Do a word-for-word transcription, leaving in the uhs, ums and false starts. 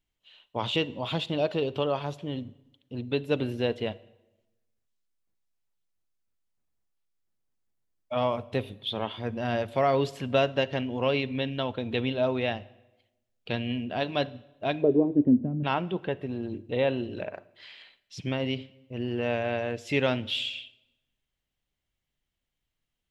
وحشني وحشني الاكل الايطالي، وحشني ال- البيتزا بالذات يعني. اه اتفق بصراحه. آه، فرع وسط البلد ده كان قريب منا وكان جميل قوي يعني. كان اجمد اجمد واحده كانت تعمل عنده، كانت ال- اللي هي ال- اسمها دي السي رانش.